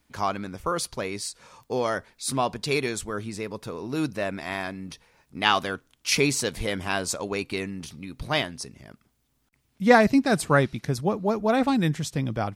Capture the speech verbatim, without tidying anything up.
caught him in the first place, or Small Potatoes where he's able to elude them and now their chase of him has awakened new plans in him. Yeah, I think that's right, because what, what, what I find interesting about